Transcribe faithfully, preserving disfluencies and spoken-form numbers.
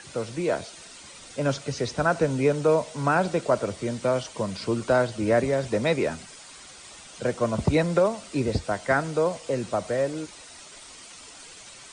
estos días, en los que se están atendiendo más de cuatrocientas consultas diarias de media, reconociendo y destacando el papel